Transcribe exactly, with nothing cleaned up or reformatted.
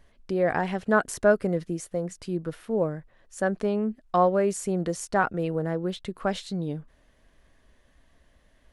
Dear, I have not spoken of these things to you before. Something always seemed to stop me when I wished to question you.